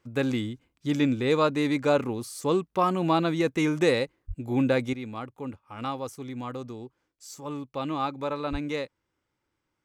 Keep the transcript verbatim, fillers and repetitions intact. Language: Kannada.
ದಲ್ಲಿ ಇಲ್ಲಿನ್ ಲೇವಾದೇವಿಗಾರ್ರು ಸ್ವಲ್ಪನೂ ಮಾನವೀಯತೆ ಇಲ್ದೇ ಗೂಂಡಾಗಿರಿ ಮಾಡ್ಕೊಂಡ್ ಹಣ ವಸೂಲಿ ಮಾಡೋದು ಸ್ವಲ್ಪನೂ ಆಗ್ಬರಲ್ಲ ನಂಗೆ.